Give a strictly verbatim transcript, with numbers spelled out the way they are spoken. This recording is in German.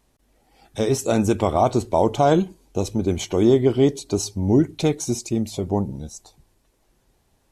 Er ist ein separates Bauteil, das mit dem Steuergerät des Multec-Systems verbunden ist.